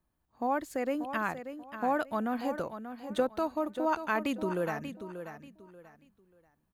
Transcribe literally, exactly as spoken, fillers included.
ᱦᱚᱲ ᱥᱮᱨᱮᱧ ᱟᱨ ᱦᱚᱲ ᱚᱱᱚᱬᱦᱮ ᱫᱚ ᱡᱚᱛᱚ ᱦᱚᱲ ᱠᱚᱣᱟᱜ ᱟᱹᱰᱤ ᱫᱩᱞᱟᱹᱲᱟᱱ ᱾